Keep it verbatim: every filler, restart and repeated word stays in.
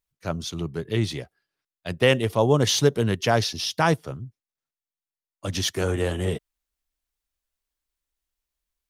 becomes a little bit easier. And then if I want to slip in a Jason Statham, I just go down here.